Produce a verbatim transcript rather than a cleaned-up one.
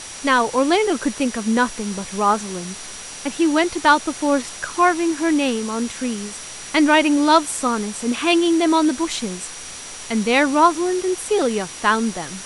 Now, Orlando could think of nothing but Rosalind, and he went about the forest carving her name on trees, and writing love sonnets and hanging them on the bushes. And there Rosalind and Celia found them.